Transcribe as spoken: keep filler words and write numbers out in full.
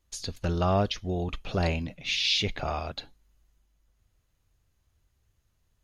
West of the large walled plain Schickard.